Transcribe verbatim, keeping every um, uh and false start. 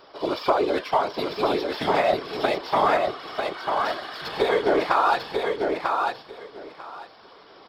on the photo, try and think things at the same time, same time, same time. Very, very hard, very, very hard, very, very hard.